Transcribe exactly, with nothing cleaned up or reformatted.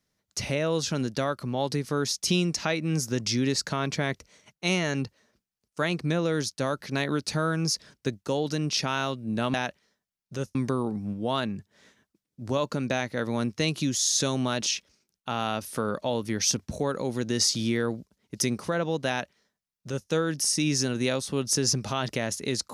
Tales from the Dark Multiverse, Teen Titans, The Judas Contract, and Frank Miller's Dark Knight Returns, The Golden Child, number the number one. Welcome back, everyone. Thank you so much uh, for all of your support over this year. It's incredible that the third season of the Elseworld Citizen podcast is